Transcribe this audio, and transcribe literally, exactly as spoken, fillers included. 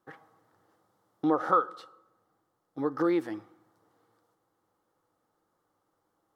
when we're hurt, when we're grieving.